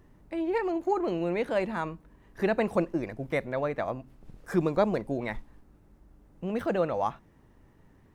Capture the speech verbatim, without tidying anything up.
ไอ้เหี้ยมึงพูดเหมือนมึงไม่เคยทำคือถ้าเป็นคนอื่นนะกูเก็ตนะเว้ยแต่ว่าคือมึงก็เหมือนกูไงมึงไม่เคยโดนเหรอวะ